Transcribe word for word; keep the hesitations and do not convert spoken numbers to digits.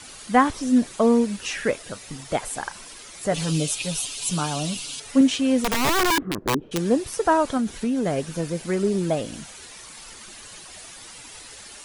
"That is an old trick of Fidessa," said her mistress, smiling. "When she is at all unhappy, she limps about on three legs as if really lame."